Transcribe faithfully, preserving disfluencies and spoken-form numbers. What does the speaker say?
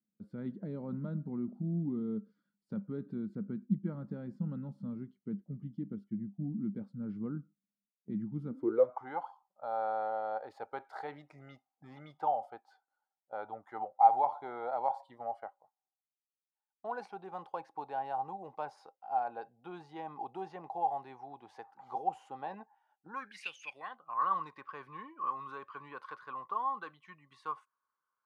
C'est vrai qu'Iron Man, pour le coup, euh, ça peut être, ça peut être hyper intéressant. Maintenant, c'est un jeu qui peut être compliqué parce que du coup, le personnage vole. Et du coup, ça faut l'inclure. Euh, et ça peut être très vite limi- limitant, en fait. Euh, donc, euh, bon, à voir, que, à voir ce qu'ils vont en faire, quoi. On laisse le D vingt-trois Expo derrière nous. On passe à la deuxième, au deuxième gros rendez-vous de cette grosse semaine. Le Ubisoft Forward. Alors là, on était prévenu. On nous avait prévenu il y a très très longtemps. D'habitude, Ubisoft